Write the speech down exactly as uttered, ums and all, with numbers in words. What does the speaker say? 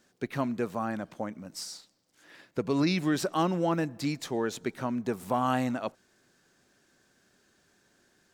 become divine appointments. The believer's unwanted detours become divine appointments.